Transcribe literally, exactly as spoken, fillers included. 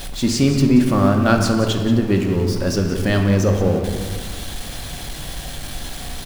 She seemed to be fond not so much of individuals as of the family as a whole.